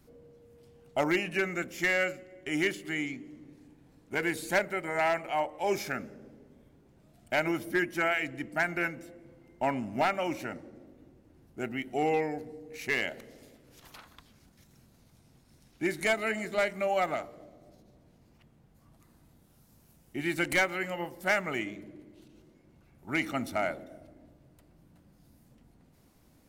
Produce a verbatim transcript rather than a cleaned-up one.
a region that shares a history that is centered around our ocean and whose future is dependent on one ocean that we all share. This gathering is like no other. It is a gathering of a family reconciled.